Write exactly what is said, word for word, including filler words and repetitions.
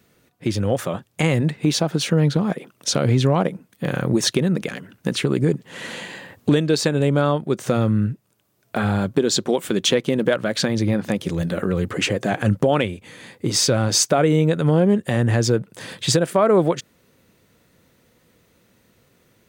He's an author and he suffers from anxiety. So he's writing uh, with skin in the game. That's really good. Linda sent an email with um, a bit of support for the check-in about vaccines. Again, thank you, Linda. I really appreciate that. And Bonnie is uh, studying at the moment and has a, she sent a photo of what